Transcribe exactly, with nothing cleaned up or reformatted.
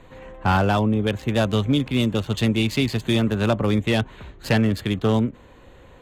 a la universidad. dos mil quinientos ochenta y seis estudiantes de la provincia se han inscrito